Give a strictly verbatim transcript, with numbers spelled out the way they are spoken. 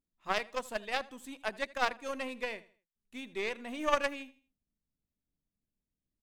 ਹਾਇ ਕੌਸल्या, ਤੁਸੀਂ ਅਜੇ ਘਰ ਕਿਉਂ ਨਹੀਂ ਗਏ? ਕੀ ਦੇਰ ਨਹੀਂ ਹੋ ਰਹੀ?